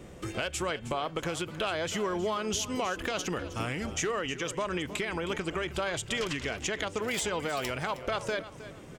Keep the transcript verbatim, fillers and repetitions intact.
That's right, Bob, because at Dias, you are one smart customer. I am? Sure, you just bought a new Camry. Look at the great Dias deal you got. Check out the resale value and how about that